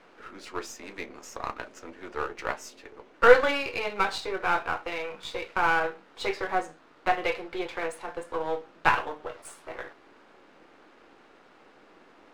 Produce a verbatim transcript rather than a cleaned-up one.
who's receiving the sonnets and who they're addressed to. Early in Much Ado About Nothing, uh, Shakespeare has Benedick and Beatrice have this little battle of wits there.